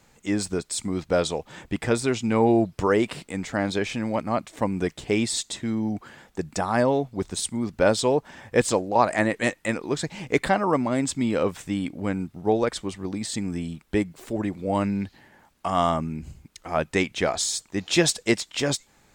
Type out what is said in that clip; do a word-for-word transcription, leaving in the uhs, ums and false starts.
is the smooth bezel. Because there's no break in transition and whatnot from the case to the dial with the smooth bezel, it's a lot. And it and it looks like it kind of reminds me of the when Rolex was releasing the big forty-one um, uh, Datejust. It just it's just